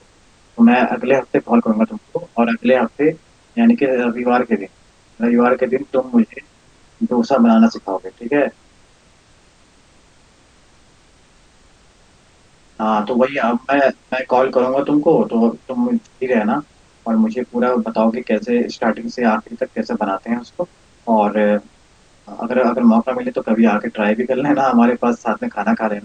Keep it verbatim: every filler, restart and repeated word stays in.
तो मैं अगले हफ्ते कॉल करूंगा तुमको, और अगले हफ्ते यानी कि रविवार के दिन, रविवार के दिन तुम मुझे डोसा बनाना सिखाओगे, ठीक है? हाँ तो वही, अब मैं मैं कॉल करूंगा तुमको, तो तुम फ्री रहना और मुझे पूरा बताओ कि कैसे स्टार्टिंग से आखिर तक कैसे बनाते हैं उसको। और अ, अगर अगर मौका मिले तो कभी आके ट्राई भी कर लेना, हमारे पास साथ में खाना खा लेना।